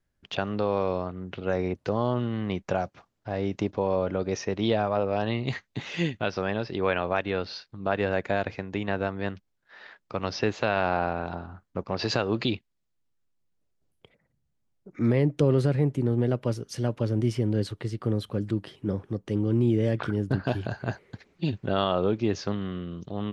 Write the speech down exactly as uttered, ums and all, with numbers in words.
escuchando reggaetón y trap. Ahí tipo lo que sería Bad Bunny, más o menos. Y bueno, varios, varios de acá de Argentina también. ¿Conoces a, ¿lo conoces a Duki? Men, todos los argentinos me la pas- se la pasan diciendo eso, que si conozco al Duki. No, no tengo ni idea quién es Duki. No, Duki es un, un